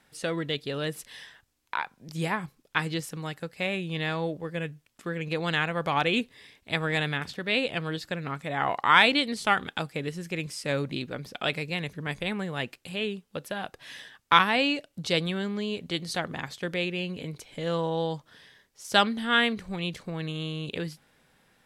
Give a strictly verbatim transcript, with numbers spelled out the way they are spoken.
So ridiculous. I, yeah. I just am like, okay, you know, we're going to, we're going to get one out of our body and we're going to masturbate and we're just going to knock it out. I didn't start. Okay. This is getting so deep. I'm so, like, again, if you're my family, like, hey, what's up? I genuinely didn't start masturbating until sometime twenty twenty. It was